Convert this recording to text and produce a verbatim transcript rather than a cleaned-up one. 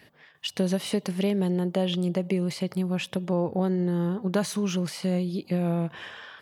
что за все это время она даже не добилась от него, чтобы он удосужился